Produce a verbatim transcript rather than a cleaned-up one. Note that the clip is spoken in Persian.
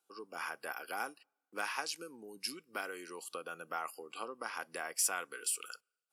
رو به حداقل و حجم موجود برای رخ دادن برخوردها رو به حد اکثر برسونن.